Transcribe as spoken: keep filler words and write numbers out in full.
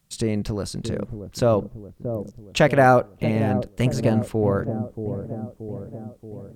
interesting to listen to. So check it out, and thanks again for